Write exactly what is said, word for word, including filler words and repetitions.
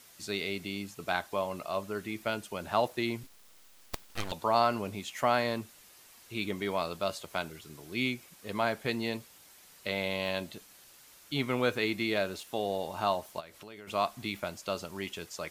A D's the backbone of their defense when healthy. LeBron, when he's trying, he can be one of the best defenders in the league, in my opinion. And even with A D at his full health, like the Lakers' defense doesn't reach its like